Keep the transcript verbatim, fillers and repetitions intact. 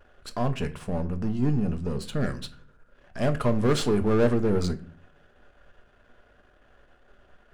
object formed of the union of those terms, and conversely, wherever there is a